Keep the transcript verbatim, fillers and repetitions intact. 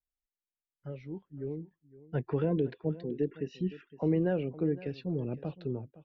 Un jour, Young, un Coréen de trente ans dépressif, emménage en colocation dans l'appartement.